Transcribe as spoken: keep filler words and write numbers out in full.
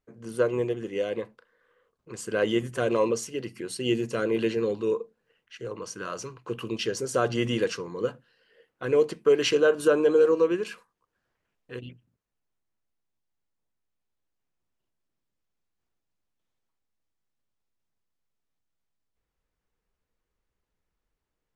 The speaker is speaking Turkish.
düzenlenebilir. Yani mesela yedi tane alması gerekiyorsa yedi tane ilacın olduğu şey olması lazım. Kutunun içerisinde sadece yedi ilaç olmalı. Hani o tip böyle şeyler, düzenlemeler olabilir. E,